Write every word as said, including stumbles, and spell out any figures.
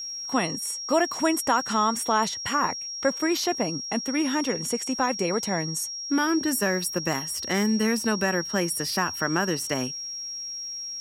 Quince. Go to quince.com slash pack for free shipping and three sixty-five day returns. Mom deserves the best, and there's no better place to shop for Mother's Day